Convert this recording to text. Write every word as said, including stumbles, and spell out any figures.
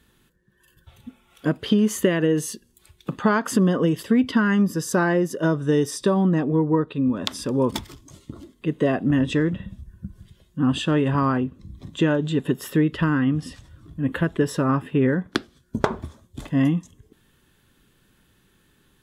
a piece that is approximately three times the size of the stone that we're working with. So we'll get that measured, and I'll show you how I judge if it's three times. I'm going to cut this off here. Okay.